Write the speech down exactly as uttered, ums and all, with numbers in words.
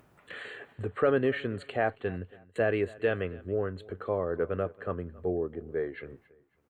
The Premonition's captain, Thaddeus Deming, warns Picard of an upcoming Borg invasion.